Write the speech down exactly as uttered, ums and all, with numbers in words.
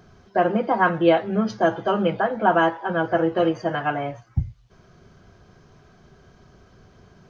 Permet a Gàmbia no estar totalment enclavat en el territori senegalès.